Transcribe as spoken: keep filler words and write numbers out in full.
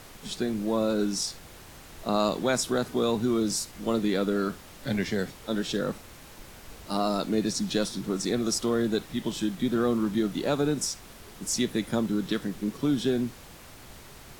interesting was uh, Wes Rethwell, who is one of the other undersheriff. Undersheriff uh, made a suggestion towards the end of the story that people should do their own review of the evidence and see if they come to a different conclusion.